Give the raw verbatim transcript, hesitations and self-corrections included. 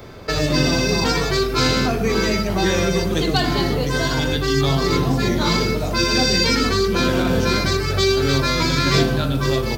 C'est pas le même que ça. Le dimanche. Alors, euh, notre